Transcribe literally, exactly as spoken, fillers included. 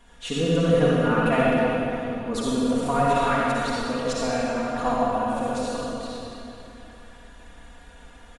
She lived on a hill in Arcadia, and was one of the five hunters the British died on the call on her first hunt.